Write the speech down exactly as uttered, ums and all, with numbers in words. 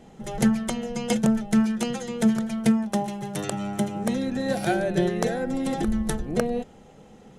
ميلي عليا ميلي